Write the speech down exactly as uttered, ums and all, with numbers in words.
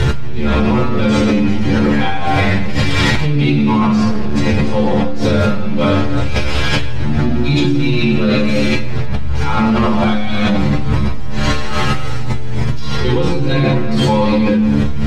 Being lost take a toll, so, but we just need, like, I don't know how I am. It wasn't that, well, even